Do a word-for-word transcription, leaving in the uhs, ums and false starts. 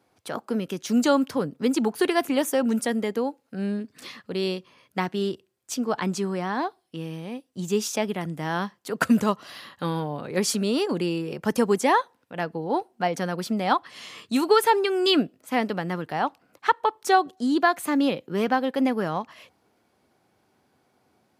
조금 이렇게 중저음 톤, 왠지 목소리가 들렸어요. 문자인데도. 음, 우리 나비 친구 안지호야. 예, 이제 시작이란다. 조금 더 어, 열심히 우리 버텨보자 라고 말 전하고 싶네요. 육오삼육 님 사연도 만나볼까요? 합법적 이 박 삼 일 외박을 끝내고요.